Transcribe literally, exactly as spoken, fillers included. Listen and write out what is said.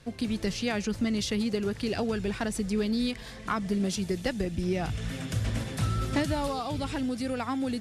عوقب تشييع جثمان الشهيد الوكيل الأول بالحرس الديواني عبد المجيد الدبابي. هذا وأوضح المدير العام